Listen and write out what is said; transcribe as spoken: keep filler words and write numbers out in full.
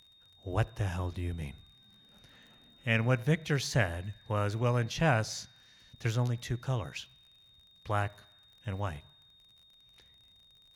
What the hell do you mean? And what Victor said was, well, in chess, there's only two colors, black and white.